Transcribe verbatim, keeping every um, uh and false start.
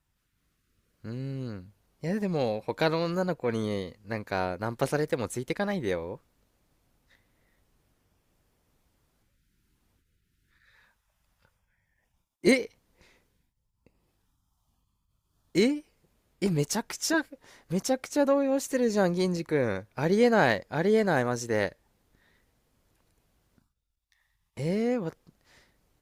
うーん。いや、でも、他の女の子になんかナンパされてもついてかないでよ。えええ、めちゃくちゃ、めちゃくちゃ動揺してるじゃん、銀次くん。ありえない、ありえない、マジで。えー、わ、